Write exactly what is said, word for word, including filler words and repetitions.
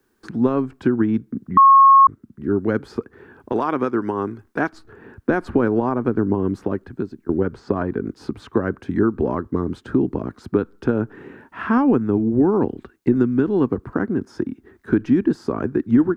love to read your, your website. A lot of other moms, that's that's why a lot of other moms like to visit your website and subscribe to your blog, Mom's Toolbox. But uh, how in the world, in the middle of a pregnancy, could you decide that you were